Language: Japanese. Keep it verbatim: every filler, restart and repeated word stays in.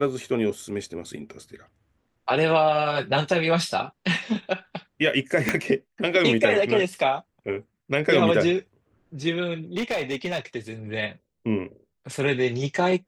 ず人にお勧めしてます、インターステラー。あれは何回見ました？いや、一回だけ。何回も見たい。一回だけですか？うん。何回も見たい。自分理解できなくて全然。うん。それでにかい